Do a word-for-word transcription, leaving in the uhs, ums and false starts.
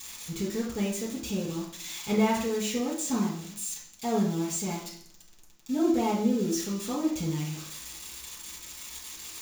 and took her place at the table, and after a short silence, Elinor said, "No bad news from Fullerton, I hope?"